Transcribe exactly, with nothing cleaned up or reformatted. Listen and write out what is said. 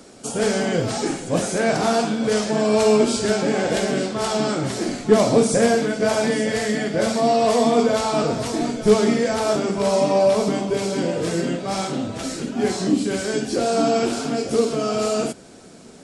واسه حل مشکل من یا حسین غریب مادر توی ارباب دل من یه گوشه چشم تو بس